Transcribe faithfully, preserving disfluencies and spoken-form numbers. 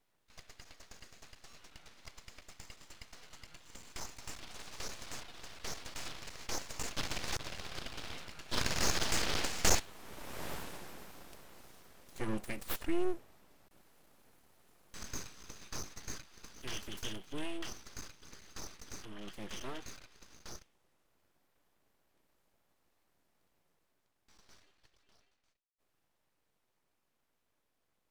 To rotate the screen, to rotate the plane, to rotate the dot,